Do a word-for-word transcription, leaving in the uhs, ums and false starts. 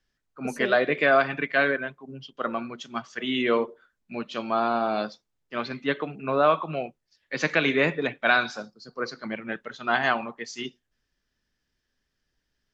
Como que el Sí. aire que daba Henry Cavill era como un Superman mucho más frío, mucho más, que no sentía como, no daba como esa calidez de la esperanza. Entonces por eso cambiaron el personaje a uno que sí.